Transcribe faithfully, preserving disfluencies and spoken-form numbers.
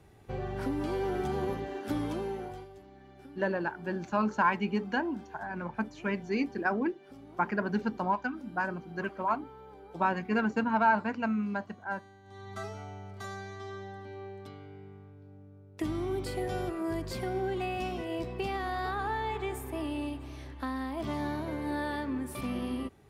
لا لا لا بالصلصه عادي جدا. انا بحط شويه زيت الاول، وبعد كده بضيف الطماطم بعد ما تتضرب طبعا، وبعد كده بسيبها بقى لغايه لما تبقى